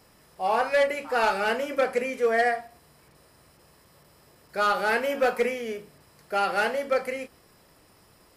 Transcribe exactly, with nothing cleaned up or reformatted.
already कागानी बकरी जो है, कागानी बकरी कागानी बकरी